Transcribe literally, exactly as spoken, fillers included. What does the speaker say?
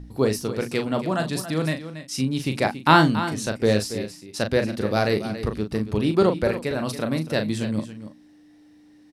questo, perché una buona gestione significa anche sapersi, saper ritrovare il proprio tempo libero, perché la nostra mente ha bisogno